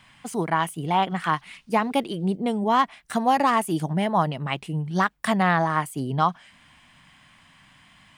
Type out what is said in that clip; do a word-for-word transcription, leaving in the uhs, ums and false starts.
สู่ราศีแรกนะคะย้ำกันอีกนิดนึงว่าคำว่าราศีของแม่หมอเนี่ยหมายถึงลัคนาราศีเนาะ